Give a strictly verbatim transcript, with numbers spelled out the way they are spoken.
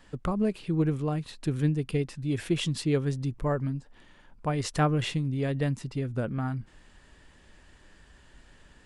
The public he would have liked to vindicate the efficiency of his department by establishing the identity of that man.